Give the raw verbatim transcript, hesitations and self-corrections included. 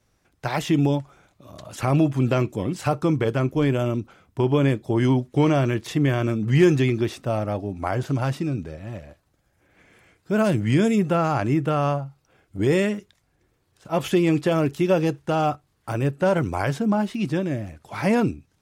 다시 뭐 사무분담권, 사건 배당권이라는 법원의 고유 권한을 침해하는 위헌적인 것이다라고 말씀하시는데 그러나 위헌이다 아니다 왜 압수수색 영장을 기각했다 안 했다를 말씀하시기 전에 과연